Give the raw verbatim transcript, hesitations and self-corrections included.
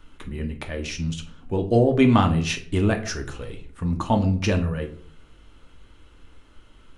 communications will all be managed electrically from common generators.